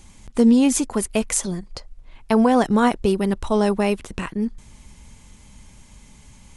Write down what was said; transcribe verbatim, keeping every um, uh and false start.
The music was excellent, and well it might be when Apollo waved the baton.